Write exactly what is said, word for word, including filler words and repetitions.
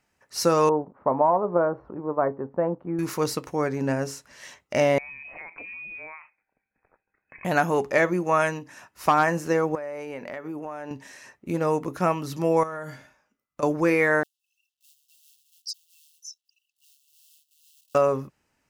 So from all of us, we would like to thank you for supporting us, and and I hope everyone finds their way and everyone, you know, becomes more aware of